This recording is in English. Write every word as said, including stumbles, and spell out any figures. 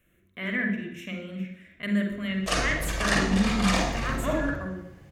energy change, and the planets are moving faster